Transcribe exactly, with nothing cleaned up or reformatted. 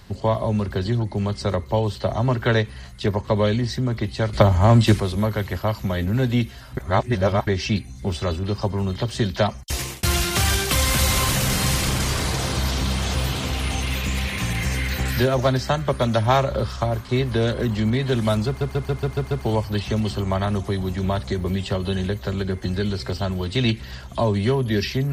خو او مرکزی حکومت سره پوز ته امر کړي چې په قبایلی سیمه کې چرته هم چې پزماکه کې خاخ ماینونه دي راپې دغه پېشي. اوس راځو د خبرونو تفصیل ته. د افغانستان په کندهار ښار کې د جمعې د لمانځه په وخت د شیعه مسلمانانو په یو جماعت کې بمي چاودنې لږ تر لږه پنځلس کسان وژلي او یو دیرشین